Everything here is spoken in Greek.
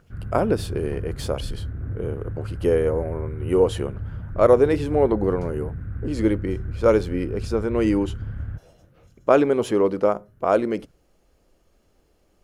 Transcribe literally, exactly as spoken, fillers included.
άλλες ε, εξάρσεις ε, εποχικών ιώσεων. Άρα δεν έχεις μόνο τον κορονοϊό. Έχεις γρίπη, έχεις αρ ες βι, έχεις αδενοϊούς. Πάλι με νοσηρότητα, πάλι με